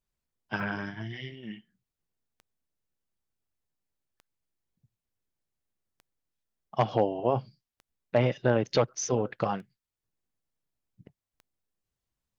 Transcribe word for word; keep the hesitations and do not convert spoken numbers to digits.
อ่าโอ้โหเป๊ะเลยจดสูตรก่อน